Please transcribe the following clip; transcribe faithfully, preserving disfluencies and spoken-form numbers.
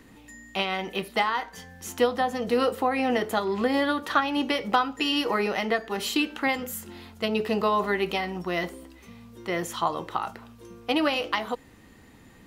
And if that still doesn't do it for you and it's a little tiny bit bumpy, or you end up with sheet prints, then you can go over it again with this Holo Pop. Anyway, I hope